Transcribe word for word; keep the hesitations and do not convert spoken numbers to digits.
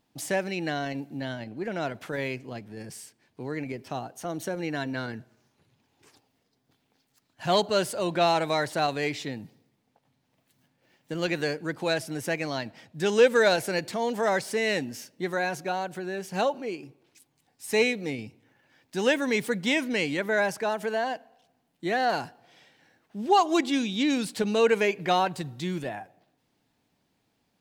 seventy-nine nine. We don't know how to pray like this, but we're going to get taught. Psalm seventy-nine nine. Help us, O God of our salvation. Then look at the request in the second line. Deliver us and atone for our sins. You ever ask God for this? Help me. Save me. Deliver me. Forgive me. You ever ask God for that? Yeah. What would you use to motivate God to do that?